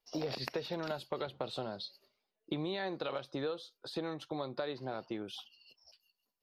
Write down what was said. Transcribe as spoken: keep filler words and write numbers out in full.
Hi assisteixen unes poques persones, i Mia entre bastidors sent uns comentaris negatius.